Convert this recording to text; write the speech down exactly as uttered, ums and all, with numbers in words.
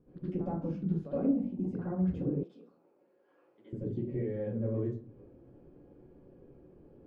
тільки також достойних і цікавих чоловіків. І це тільки невеличкі